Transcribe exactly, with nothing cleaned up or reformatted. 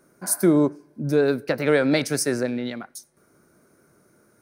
to the category of matrices and linear maps.